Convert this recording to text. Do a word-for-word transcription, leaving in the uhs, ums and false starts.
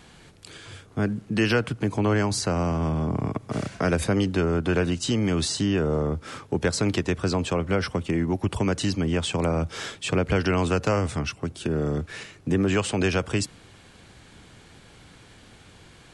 Déjà, toutes mes condoléances à, à la famille de, de la victime, mais aussi euh, aux personnes qui étaient présentes sur la plage. Je crois qu'il y a eu beaucoup de traumatisme hier sur la sur la plage de Lansvata. Enfin, je crois que euh, des mesures sont déjà prises.